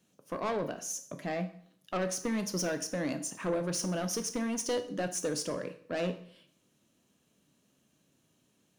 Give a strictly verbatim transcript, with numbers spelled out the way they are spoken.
for all of us, okay? Our experience was our experience. However someone else experienced it, that's their story, right?